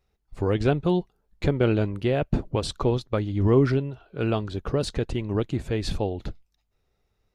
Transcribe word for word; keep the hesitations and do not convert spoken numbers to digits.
For example, Cumberland Gap was caused by erosion along the cross-cutting Rocky Face Fault.